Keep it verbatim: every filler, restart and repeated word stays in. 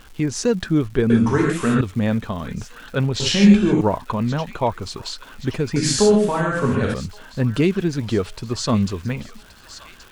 He is said to have been a great friend of mankind, and was chained to a rock on Mount Caucasus because he stole fire from heaven and gave it as a gift to the sons of man.